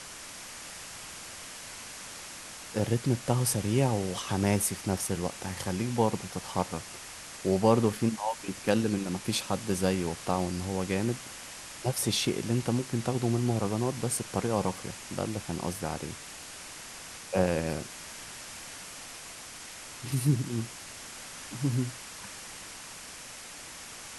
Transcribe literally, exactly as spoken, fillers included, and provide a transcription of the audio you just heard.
الريتم بتاعه سريع وحماسي في نفس الوقت، هيخليك برضه تتحرك. وبرضه في ان هو بيتكلم ان مفيش حد زيه وبتاع وان هو جامد. نفس الشيء اللي انت ممكن تاخده من المهرجانات بس بطريقة راقية، ده اللي كان قصدي عليه. آه.